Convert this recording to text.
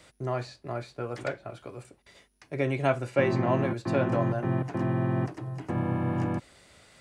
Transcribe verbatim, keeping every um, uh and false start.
Nice, nice little effect. Now it's got the... Again, you can have the phasing on. It was turned on then.